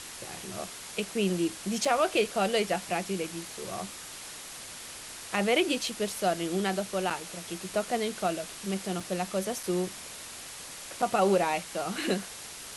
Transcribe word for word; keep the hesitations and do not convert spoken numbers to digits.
esterno, e quindi diciamo che il collo è già fragile di suo. Avere dieci persone una dopo l'altra che ti toccano il collo, che ti mettono quella cosa su, fa paura, ecco.